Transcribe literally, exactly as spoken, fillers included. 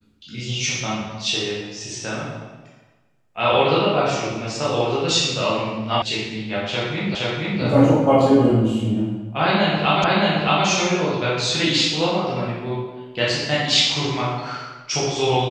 İlginç çünkü ben şeye sisteme. Aa, orada da başvurdum. Mesela orada da şimdi alın ne yapacak mıyım, yapacak mıyım da, yapacak mıyım da. Sen çok partiye bölünmüşsün ya. Aynen ama aynen ama şöyle oldu. Ben bir süre iş bulamadım. Hani bu gerçekten iş kurmak çok zor